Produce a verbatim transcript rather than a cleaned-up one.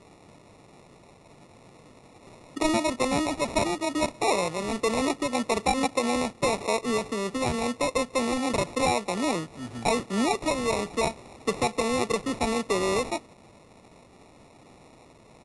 Primero, que no es necesario cambiar todo, no tenemos que comportarnos como un espejo y definitivamente esto no es un resfriado común. Uh-huh. Hay mucha evidencia que se ha obtenido precisamente de eso